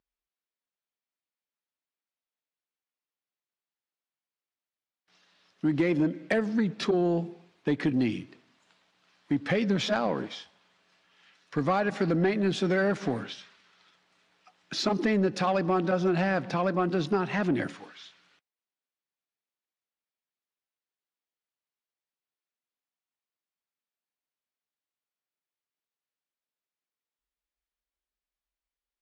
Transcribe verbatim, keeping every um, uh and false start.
We gave them every tool they could need. We paid their salaries, provided for the maintenance of their Air Force, something the Taliban doesn't have. Taliban does not have an Air Force.